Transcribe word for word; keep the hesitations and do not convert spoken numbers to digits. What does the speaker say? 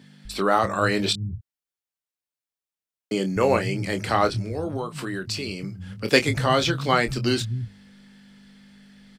throughout our industry annoying and cause more work for your team, but they can cause your client to lose